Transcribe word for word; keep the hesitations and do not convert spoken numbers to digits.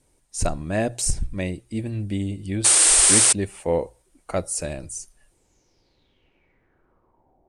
Some maps may even be used strictly for cutscenes.